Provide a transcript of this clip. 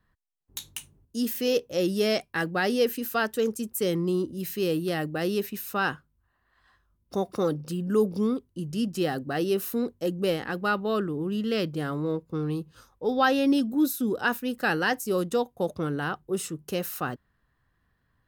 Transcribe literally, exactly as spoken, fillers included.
Ife ẹ̀yẹ àgbáyé FIFA twenty ten ní ife ẹ̀yẹ àgbáyé FIFA kọkàndínlógún ìdíje àgbáyé fún ẹgbẹ́ agbábọ́ọ̀lù orílẹ̀-èdè àwọn ọkùnrin. Ó wáyé ní Gúúsù Áfíríkà láti ọjọ́ kọkànlá oṣù kẹfà